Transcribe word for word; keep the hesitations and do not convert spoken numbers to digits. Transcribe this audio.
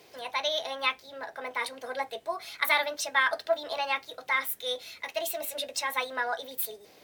mě tady nějakým komentářům tohoto typu a zároveň třeba odpovím i na nějaké otázky, které si myslím, že by třeba zajímalo i víc lidí.